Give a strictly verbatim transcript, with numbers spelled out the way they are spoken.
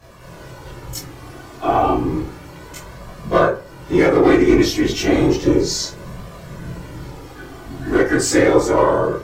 Um, but the other way the industry's changed is record sales are